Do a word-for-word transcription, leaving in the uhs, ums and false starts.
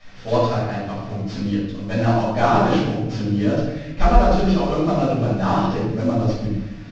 Vortrag einfach funktioniert. Und wenn er organisch funktioniert, kann man natürlich auch irgendwann mal darüber nachdenken, wenn man das mit